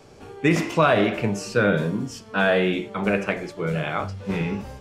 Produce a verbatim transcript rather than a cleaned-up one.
This play concerns a, I'm going to take this word out, mm.